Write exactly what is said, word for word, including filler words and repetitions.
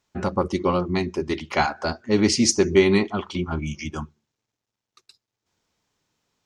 particolarmente delicata e resiste bene al clima rigido.